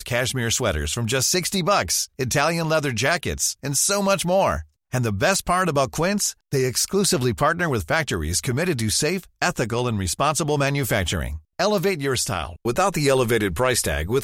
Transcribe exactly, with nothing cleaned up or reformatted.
cashmere sweaters from just sixty bucks, Italian leather jackets, and so much more. And the best part about Quince, they exclusively partner with factories committed to safe, ethical, and responsible manufacturing. Elevate your style without the elevated price tag with